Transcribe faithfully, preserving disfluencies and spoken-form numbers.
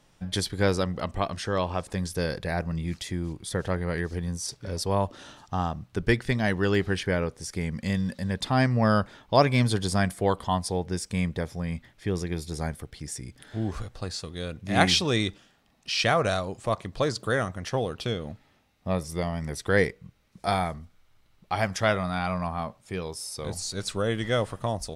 just because I'm I'm, pro- I'm sure I'll have things to, to add when you two start talking about your opinions as well. Um, the big thing I really appreciate about this game, in in a time where a lot of games are designed for console, this game definitely feels like it was designed for P C. Ooh, it plays so good. The, Actually, shout out, fucking plays great on controller too. That's I mean, that's great. Um, I haven't tried it on that. I don't know how it feels. So it's it's ready to go for console.